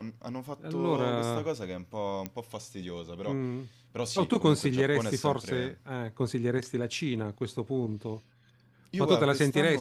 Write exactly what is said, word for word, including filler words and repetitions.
hanno fatto allora... questa cosa che è un po', un po' fastidiosa, però, mm. però sì, oh, tu consiglieresti forse sempre... eh, consiglieresti la Cina a questo punto? Io ma tu te la sentiresti